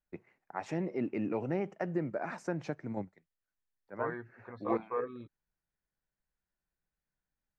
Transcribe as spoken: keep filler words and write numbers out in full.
عشان ال- الاغنيه تقدم باحسن شكل ممكن. تمام. طيب ممكن و... اسالك سؤال؟